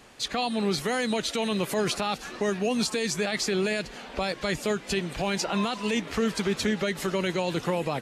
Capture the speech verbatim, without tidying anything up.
Common was very much done in the first half, where at one stage they actually led by, by thirteen points, and that lead proved to be too big for Donegal to crawl back.